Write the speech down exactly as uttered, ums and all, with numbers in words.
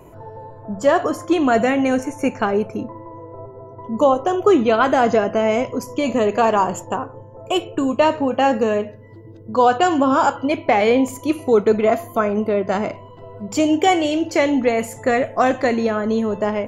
जब उसकी मदर ने उसे सिखाई थी। गौतम को याद आ जाता है उसके घर का रास्ता, एक टूटा फूटा घर। गौतम वहाँ अपने पेरेंट्स की फ़ोटोग्राफ फाइंड करता है जिनका नेम चंद्रेस्कर और कल्याणी होता है।